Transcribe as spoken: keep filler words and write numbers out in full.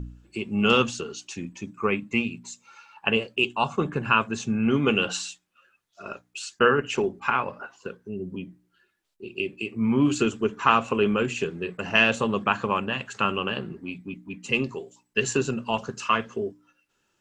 It nerves us to, to great deeds. And it, it often can have this numinous uh, spiritual power that you know, we it, it moves us with powerful emotion. The, the hairs on the back of our neck stand on end. We, we, we tingle. This is an archetypal